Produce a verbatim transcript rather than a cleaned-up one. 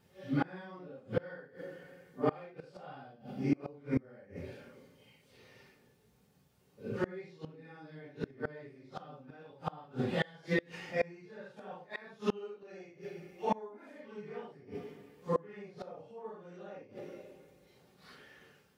mound of dirt right beside the open grave. The priest looked down there into the grave. He saw the metal top of the casket, and he just felt absolutely, horrifically guilty for being so horribly late.